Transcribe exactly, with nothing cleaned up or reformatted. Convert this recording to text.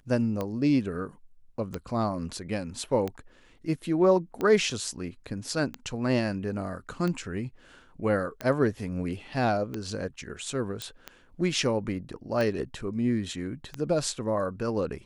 Then the leader of the clowns again spoke. "If you will graciously consent to land in our country, where everything we have is at your service, we shall be delighted to amuse you to the best of our ability."